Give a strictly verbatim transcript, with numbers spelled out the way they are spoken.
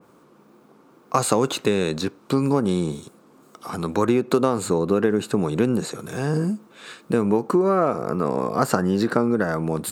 朝起きてじゅっぷんごにあのボリウッドダンスを踊れる人もいるんですよね。でも僕はあの朝にじかんぐらいはもうずっ